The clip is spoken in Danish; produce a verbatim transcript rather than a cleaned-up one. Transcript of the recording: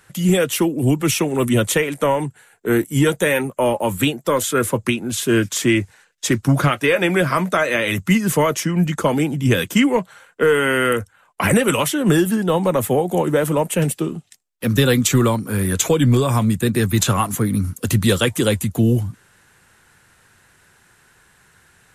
De her to hovedpersoner, vi har talt om, øh, Irdan og, og Winters øh, forbindelse til, til Bukhar, det er nemlig ham, der er alibiet for, at tyvene de kom ind i de her arkiver. Øh, og han er vel også medvidende om, hvad der foregår, i hvert fald op til hans død. Jamen, det er der ingen tvivl om. Jeg tror, de møder ham i den der veteranforening, og de bliver rigtig, rigtig gode